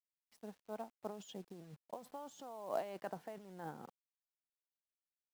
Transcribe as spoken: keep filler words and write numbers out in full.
στρέφει τώρα προς εκείνη. Ωστόσο, ε, καταφέρνει να